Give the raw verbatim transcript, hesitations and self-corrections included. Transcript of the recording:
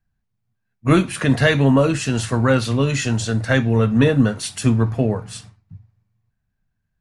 Groups can table motions for resolutions and table amendments to reports.